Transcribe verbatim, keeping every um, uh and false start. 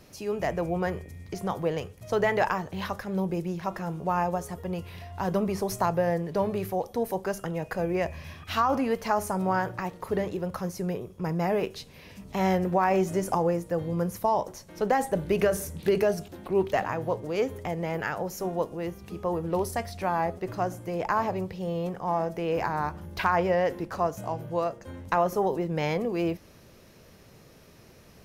assume that the woman is not willing. So then they'll ask, hey, how come no baby? How come? Why? What's happening? Uh, don't be so stubborn. Don't be fo too focused on your career. How do you tell someone, I couldn't even consummate my marriage? And why is this always the woman's fault? So that's the biggest, biggest group that I work with. And then I also work with people with low sex drive because they are having pain or they are tired because of work. I also work with men with